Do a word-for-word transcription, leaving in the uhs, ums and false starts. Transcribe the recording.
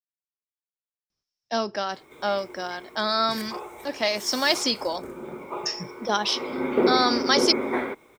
Oh god. Oh god. Um, okay, so my sequel. Gosh. Um, my seq